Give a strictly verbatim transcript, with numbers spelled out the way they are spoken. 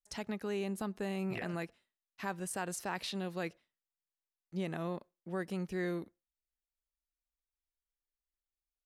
technically in something yeah. and like have the satisfaction of like, you know, working through